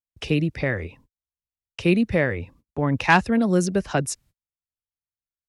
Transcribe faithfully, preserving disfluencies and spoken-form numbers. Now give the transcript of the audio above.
Katy Perry. Katy Perry, born Catherine Elizabeth Hudson.